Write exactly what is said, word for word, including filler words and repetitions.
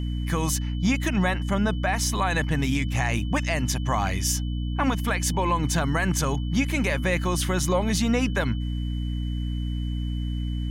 You can rent from the best lineup in the U K with Enterprise. And with flexible long-term rental, you can get vehicles for as long as you need them.